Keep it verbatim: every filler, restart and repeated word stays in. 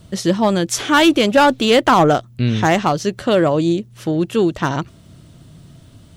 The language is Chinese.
的时候呢，差一点就要跌倒了，嗯，还好是克柔伊扶住他。